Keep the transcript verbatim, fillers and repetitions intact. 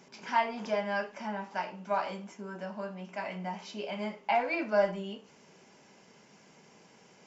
Kylie Jenner kind of like brought into the whole makeup industry and then everybody